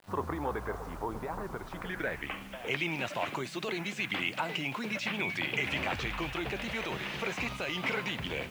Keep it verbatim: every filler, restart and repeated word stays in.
Primo detersivo ideale per cicli brevi. Elimina sporco e sudore invisibili anche in quindici minuti. Efficace contro i cattivi odori. Freschezza incredibile.